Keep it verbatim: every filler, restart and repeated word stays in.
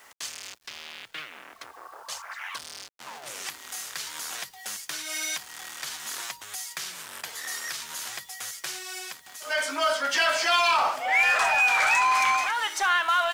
Make some noise for Jeff Shaw! Yeah.